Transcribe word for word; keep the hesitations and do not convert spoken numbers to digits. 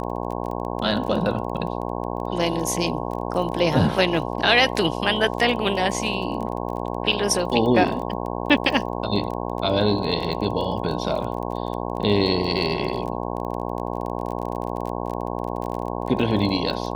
Bueno, puede ser. Puede ser. Bueno, sí, compleja. Bueno, ahora tú, mándate alguna así filosófica. Uy, a ver, eh, ¿qué podemos pensar? Eh, ¿Qué preferirías?